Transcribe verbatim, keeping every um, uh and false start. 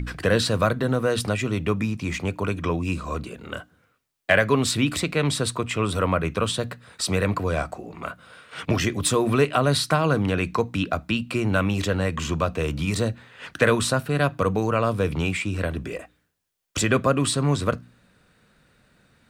které se Vardenové snažili dobít již několik dlouhých hodin. Eragon s výkřikem se skočil z hromady trosek směrem k vojákům. Muži ucouvli, ale stále měli kopí a píky namířené k zubaté díře, kterou Saphira probourala ve vnější hradbě. Při dopadu se mu zvrt